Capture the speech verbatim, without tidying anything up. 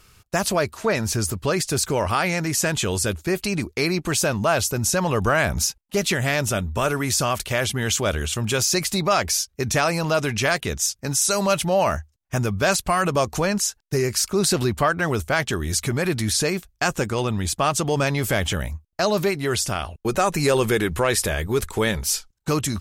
That's why Quince is the place to score high-end essentials at fifty to eighty percent less than similar brands. Get your hands on buttery soft cashmere sweaters from just sixty bucks, Italian leather jackets, and so much more. And the best part about Quince, they exclusively partner with factories committed to safe, ethical, and responsible manufacturing. Elevate your style without the elevated price tag with Quince. Go to